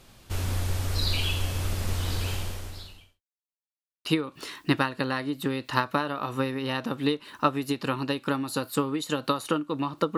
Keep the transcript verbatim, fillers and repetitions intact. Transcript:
थियो। नेपालका लागि जोय थापा र अभय यादवले अभिजित रहँदै क्रमशः चौबिस र दस रनको महत्त्वपूर्ण